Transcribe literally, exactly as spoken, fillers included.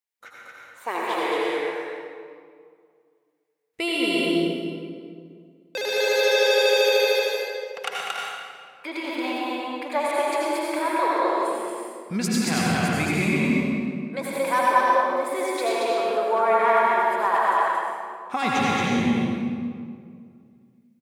Thank you. B. Good evening. Could I speak to Mister Campbell, please? Mister Campbell speaking. Mister Campbell, this is J J from the Warren Avenue flat. Hi, J J.